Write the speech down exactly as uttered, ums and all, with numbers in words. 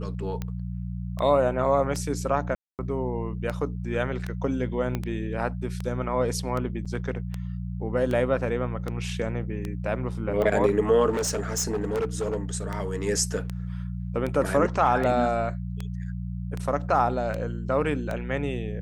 الاضواء. اه يعني هو ميسي صراحة كان برضه بياخد بيعمل ككل جوان، بيهدف دايما، هو اسمه هو اللي بيتذكر، وباقي اللعيبة تقريبا ما كانوش يعني بيتعاملوا في هو يعني الحوار. نيمار مثلا، حاسس ان نيمار اتظلم بصراحه، وانيستا، طب انت مع انهم اتفرجت على لعيبه. اتفرجت على الدوري الألماني